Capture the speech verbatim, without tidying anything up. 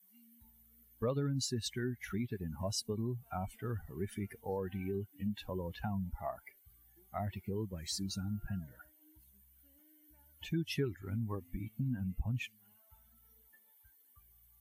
Brother and sister treated in hospital after horrific ordeal in Tullow Town Park. Article by Suzanne Pender. Two children were beaten and punched